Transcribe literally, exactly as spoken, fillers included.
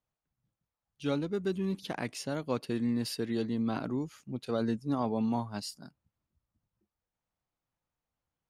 جالبه بدونید که اکثر قاتلین سریالی معروف متولدین آبان ماه هستن.